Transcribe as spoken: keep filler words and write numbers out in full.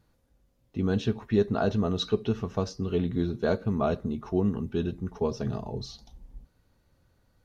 Die Mönche kopierten alte Manuskripte, verfassten religiöse Werke, malten Ikonen und bildeten Chorsänger aus.